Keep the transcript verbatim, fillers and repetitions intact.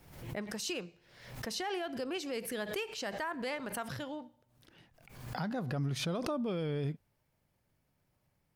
הם קשים. קשה להיות גמיש ויצירתי כשאתה במצב חירום. אגב, גם לשאול אותה ב...